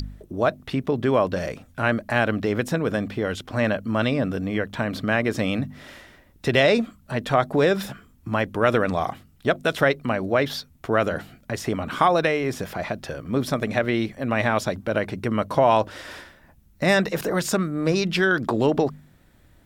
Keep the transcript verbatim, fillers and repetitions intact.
What People Do All Day. I'm Adam Davidson with N P R's Planet Money and the New York Times Magazine. Today, I talk with my brother-in-law. Yep, that's right, my wife's brother. I see him on holidays. If I had to move something heavy in my house, I bet I could give him a call. And if there was some major global